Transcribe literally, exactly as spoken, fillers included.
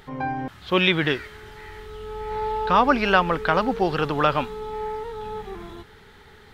சொல்லிவிடு. காவல் இல்லாமல் களவு போகிறது உலகம்.